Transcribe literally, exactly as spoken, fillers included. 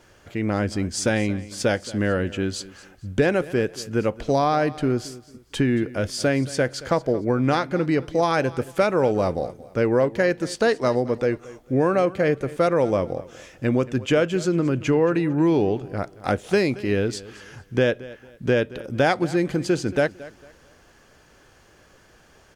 recognizing same-sex marriages, benefits that applied to a, to a same-sex couple were not going to be applied at the federal level. They were okay at the state level, but they weren't okay at the federal level. And what the judges in the majority ruled, I, I think, is that that that was inconsistent. That